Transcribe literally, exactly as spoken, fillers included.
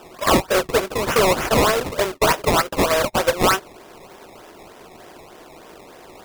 Also can control size and background color of the mark.